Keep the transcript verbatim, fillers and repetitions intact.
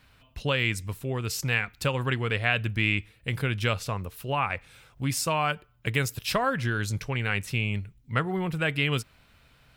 plays before the snap, tell everybody where they had to be, and could adjust on the fly. We saw it against the Chargers in twenty nineteen. Remember we went to that game, it was